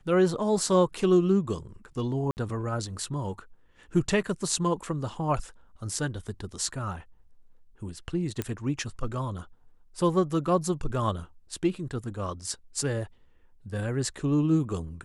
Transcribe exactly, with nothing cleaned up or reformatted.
There is also Kilulugung, the lord of arising smoke, who taketh the smoke from the hearth, and sendeth it to the sky, who is pleased if it reacheth Pegana, so that the gods of Pegana, speaking to the gods, say, There is Kilulugung,